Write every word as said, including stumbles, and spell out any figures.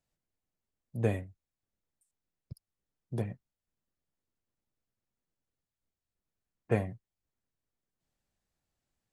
네, 네, 네.